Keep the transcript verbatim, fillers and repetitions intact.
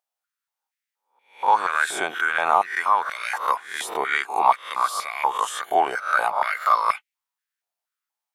Pohjalaissyntyinen Antti Hautalehto istui liikkumattomassa autossa kuljettajan paikalla.